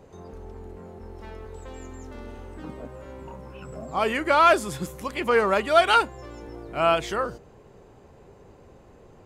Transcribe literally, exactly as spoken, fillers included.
Are you guys looking for your regulator? Uh, sure.